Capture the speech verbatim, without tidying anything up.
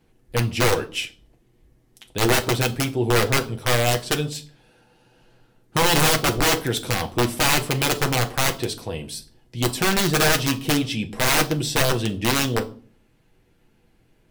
and George. They represent people who are hurt in car accidents, who need help with workers' comp, who filed for medical malpractice claims. The attorneys at L G K G pride themselves in doing what